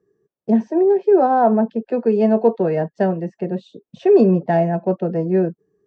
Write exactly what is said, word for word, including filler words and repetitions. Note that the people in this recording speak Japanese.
休みの日は、ま、結局家のことをやっちゃうんですけど、しゅ趣味みたいなことで言う